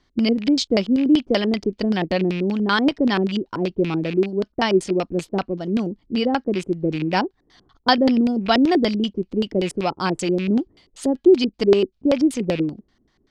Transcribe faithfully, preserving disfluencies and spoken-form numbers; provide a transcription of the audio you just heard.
ನಿರ್ದಿಷ್ಟ ಹಿಂದಿ ಚಲನಚಿತ್ರ ನಟನನ್ನು ನಾಯಕನಾಗಿ ಆಯ್ಕೆ ಮಾಡಲು ಒತ್ತಾಯಿಸುವ ಪ್ರಸ್ತಾಪವನ್ನು ನಿರಾಕರಿಸಿದ್ದರಿಂದ, ಅದನ್ನು ಬಣ್ಣದಲ್ಲಿ ಚಿತ್ರೀಕರಿಸುವ ಆಸೆಯನ್ನು ಸತ್ಯಜೀತ್ ರೇ ತ್ಯಜಿಸಿದರು.